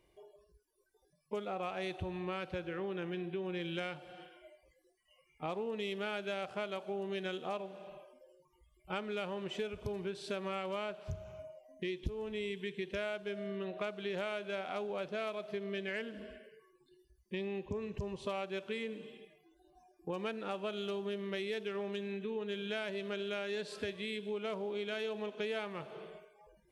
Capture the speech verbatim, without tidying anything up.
قل أرأيتم ما تدعون من دون الله أروني ماذا خلقوا من الأرض أم لهم شرك في السماوات ائتوني بكتاب من قبل هذا أو أثارة من علم إن كنتم صادقين ومن أضل ممن يدعو من دون الله من لا يستجيب له إلى يوم القيامة